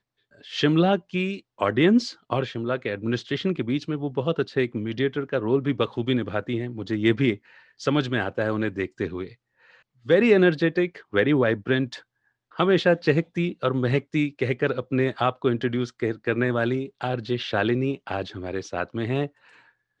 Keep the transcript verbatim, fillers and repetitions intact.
शिमला की ऑडियंस और शिमला के एडमिनिस्ट्रेशन के बीच में वो बहुत अच्छे एक मीडिएटर का रोल भी बखूबी निभाती हैं, मुझे ये भी समझ में आता है उन्हें देखते हुए। वेरी एनर्जेटिक, वेरी वाइब्रेंट, हमेशा चहकती और महकती कहकर अपने आप को इंट्रोड्यूस करने वाली आरजे शालिनी आज हमारे साथ में हैं।